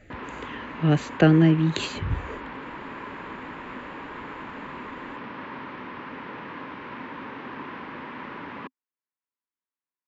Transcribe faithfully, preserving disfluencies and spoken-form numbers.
Остановись.